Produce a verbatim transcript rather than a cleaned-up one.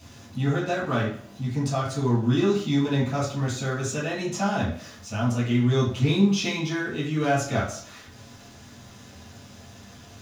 You heard that right. You can talk to a real human in customer service at any time. Sounds like a real game changer if you ask us.